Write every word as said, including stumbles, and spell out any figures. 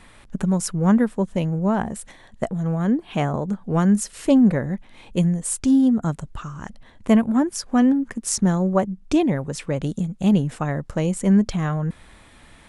But the most wonderful thing was that when one held one's finger in the steam of the pot, then at once one could smell what dinner was ready in any fireplace in the town.